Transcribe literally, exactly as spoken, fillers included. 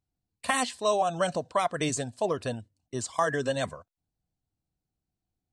Cash flow on rental properties in Fullerton is harder than ever.